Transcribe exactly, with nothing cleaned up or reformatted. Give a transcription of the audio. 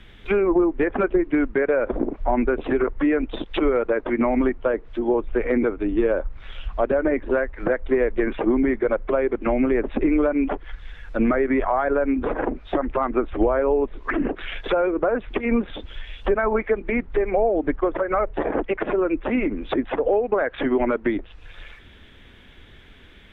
We'll definitely do better on this European tour that we normally take towards the end of the year. I don't know exact, exactly against whom we're going to play, but normally it's England and maybe Ireland. Sometimes it's Wales. So those teams, you know, we can beat them all because they're not excellent teams. It's the All Blacks we want to beat.